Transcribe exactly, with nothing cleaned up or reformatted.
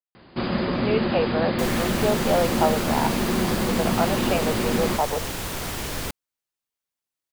Newspaper, the Bloomfield Daily Telegraph, is an unashamedly Republican